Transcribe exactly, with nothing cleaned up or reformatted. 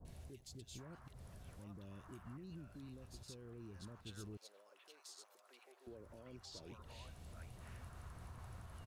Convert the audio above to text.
it's disruptive, and uh, it needn't be necessarily as much as it is who are on site.